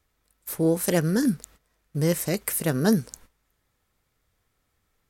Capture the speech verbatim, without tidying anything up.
Få fremmen med fikk fremmen.